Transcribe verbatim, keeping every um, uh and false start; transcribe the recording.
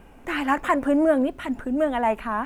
ตายแล้วพันธุ์พื้นเมืองนี่พันธุ์พื้นเมืองอะไรคะ